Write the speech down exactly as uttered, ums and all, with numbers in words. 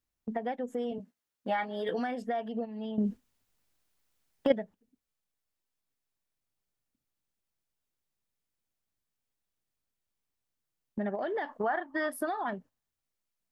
منتجاته فين، يعني القماش ده اجيبه منين كده. ما انا بقول لك ورد صناعي.